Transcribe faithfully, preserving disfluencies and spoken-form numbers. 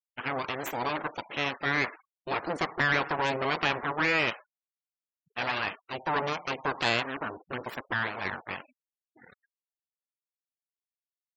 นะครับในอาวุโสได้ครบเจ็ดภาคก็อย่าเพิ่งสปอยตัวเองนะกันเพราะว่าอะไรไอตัวนี้ไอตัวแก๊สนะผมมันจะสปอยเราไป